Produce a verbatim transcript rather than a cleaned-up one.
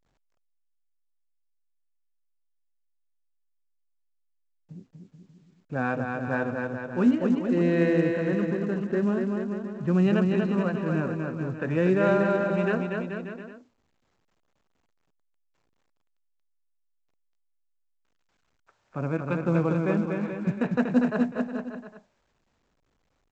Claro, claro, claro. Oye, oye, eh, cambiando un poquito el tema, yo mañana empiezo a entrenar. Me gustaría ir a mirar. Para ver cuánto me golpean.